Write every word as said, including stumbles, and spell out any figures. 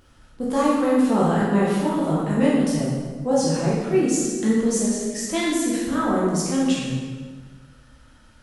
But thy grandfather and my father, Amenhotep, was a high priest and possessed extensive power in this country.